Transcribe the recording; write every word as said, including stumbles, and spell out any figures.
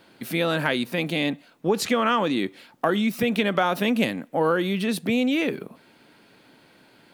You feeling? How you thinking? What's going on with you? Are you thinking about thinking, or are you just being you?